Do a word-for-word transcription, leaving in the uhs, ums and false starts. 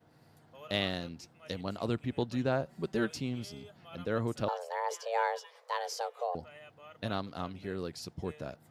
And and when other people do that with their teams and, and their hotels, their S T Rs, that is so cool. And I'm I'm here to like support that.